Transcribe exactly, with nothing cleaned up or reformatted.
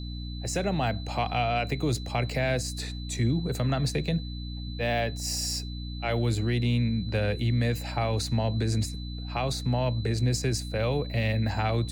I said on my, po- uh, I think it was podcast two, if I'm not mistaken, that I was reading the E-Myth, how small business, how small businesses fail and how